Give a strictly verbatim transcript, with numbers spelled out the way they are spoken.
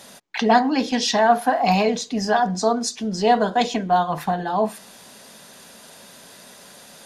Klangliche Schärfe erhält dieser ansonsten sehr berechenbare Verlauf